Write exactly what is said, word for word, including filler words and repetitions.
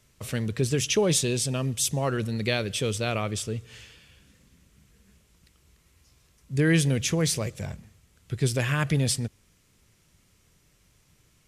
offering because there's choices, and I'm smarter than the guy that chose that, obviously. There is no choice like that because the happiness and the